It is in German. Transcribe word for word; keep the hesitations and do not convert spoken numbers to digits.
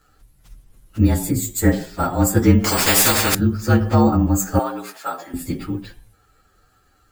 Mjasischew war außerdem Professor für Flugzeugbau am Moskauer Luftfahrtinstitut.